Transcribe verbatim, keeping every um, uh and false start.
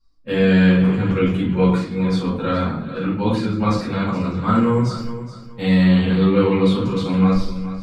Eh, por ejemplo, el kickboxing es otra, el box es más que nada con las manos, eh, luego los otros son más